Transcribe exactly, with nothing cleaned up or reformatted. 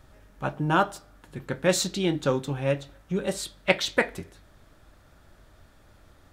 but not the capacity in total head you expected.